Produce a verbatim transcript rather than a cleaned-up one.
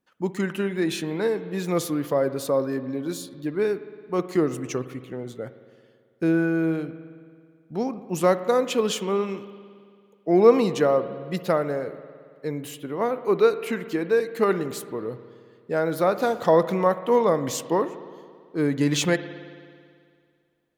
Bu kültür değişimine biz nasıl bir fayda sağlayabiliriz gibi bakıyoruz birçok fikrimizde. Eee, bu uzaktan çalışmanın olamayacağı bir tane endüstri var. O da Türkiye'de curling sporu. Yani zaten kalkınmakta olan bir spor, eee, gelişmek